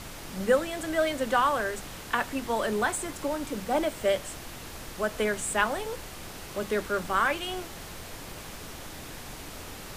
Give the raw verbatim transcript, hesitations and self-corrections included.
millions and millions of dollars at people unless it's going to benefit what they're selling, what they're providing.